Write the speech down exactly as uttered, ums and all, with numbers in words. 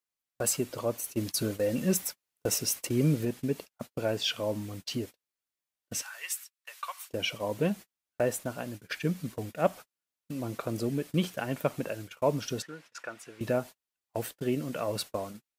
Was hier trotzdem zu erwähnen ist, das System wird mit Abreißschrauben montiert. Das heißt, der Kopf der Schraube reißt nach einem bestimmten Punkt ab und man kann somit nicht einfach mit einem Schraubenschlüssel das Ganze wieder aufdrehen und ausbauen.